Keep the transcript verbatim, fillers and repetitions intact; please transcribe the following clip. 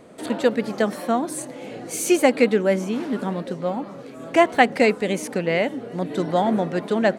Structure petite enfance, six accueils de loisirs de Grand Montauban, quatre accueils périscolaires, Montauban, Montbeton, la